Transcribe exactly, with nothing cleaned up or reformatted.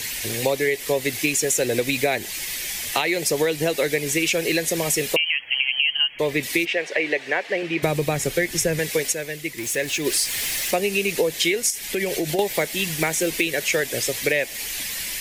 ng moderate COVID cases sa lalawigan. Ayon sa World Health Organization, ilan sa mga sintomas COVID patients ay lagnat na hindi bababa sa thirty-seven point seven degrees Celsius. Panginginig o chills, tuyong ubo, fatigue, muscle pain at shortness of breath.